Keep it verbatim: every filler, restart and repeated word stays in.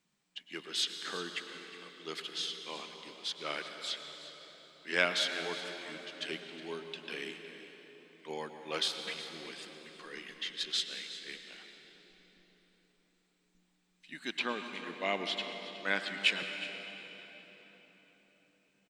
to give us encouragement, uplift us, God, and give us guidance. We ask, Lord, for you to take the word today. Lord, bless the people with it, we pray in Jesus' name, amen. If you could turn with me your Bibles to Matthew chapter two.